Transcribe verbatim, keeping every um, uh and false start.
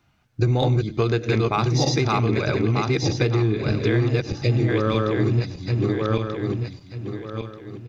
The more people that will participate in the will be better and there in the world, in the world, in the world.